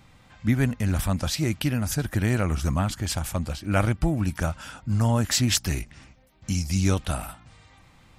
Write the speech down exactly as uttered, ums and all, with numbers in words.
Viven en la fantasía y quieren hacer creer a los demás que esa fantasía... La república no existe, idiota.